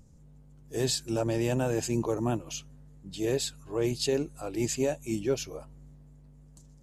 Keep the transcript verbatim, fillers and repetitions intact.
Es la mediana de cinco hermanos: Jess, Rachel, Alicia y Joshua.